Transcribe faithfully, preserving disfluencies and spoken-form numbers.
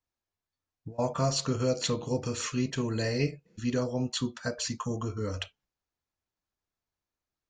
Walkers gehört zur Gruppe Frito-Lay, die wiederum zu PepsiCo gehört.